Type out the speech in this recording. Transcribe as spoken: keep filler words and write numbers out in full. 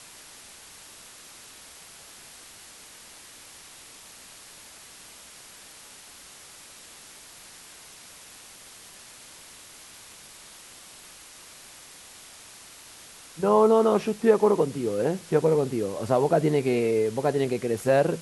No, no, no, yo estoy de acuerdo contigo, ¿eh? Estoy de acuerdo contigo. O sea, Boca tiene que, Boca tiene que crecer